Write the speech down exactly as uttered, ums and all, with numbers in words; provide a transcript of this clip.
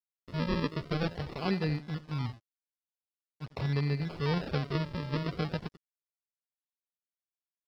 Entonces lo que puede pasarle y, y, y cuando me dijo eso, entonces yo me cuenta que